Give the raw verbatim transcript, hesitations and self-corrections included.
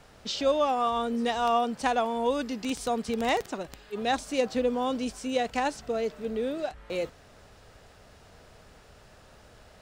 Chaud en, en talon haut de dix centimètres. Et merci à tout le monde ici à Castres pour être venu. Et